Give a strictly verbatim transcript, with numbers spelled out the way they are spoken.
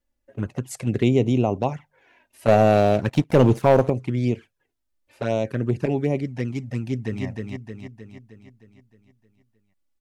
مكتبة اسكندرية دي اللي على البحر، فأكيد كانوا بيدفعوا رقم كبير، فكانوا بيهتموا بيها جدا جدا جدا يعني.